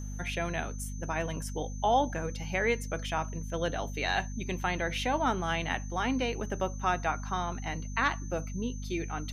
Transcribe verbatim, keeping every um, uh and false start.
our show notes. The buy links will all go to Harriet's Bookshop in Philadelphia. You can find our show online at blind date with a book pod dot com and at book meet cute on Twitter.